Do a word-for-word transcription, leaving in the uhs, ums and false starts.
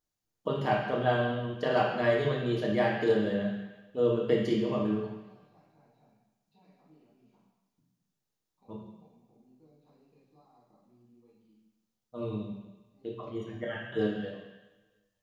คนขับกำลังจะหลับในนี่มันมีสัญญาณเตือนเลยนะเออมันเป็นจริงหรือเปล่าไม่รู้ใช่ใช่ครับใช่ใช่ใช่ครับมีครับมีครับของผมผมมีเพื่อนใช้เทสลากับมี บี วาย ดี เอออืมที่เขามีสัญญาณเตือนเลย